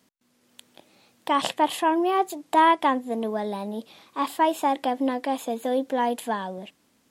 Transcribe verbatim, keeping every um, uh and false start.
Gall berfformiad da ganddyn nhw eleni effaith ar gefnogaeth y ddwy blaid fawr.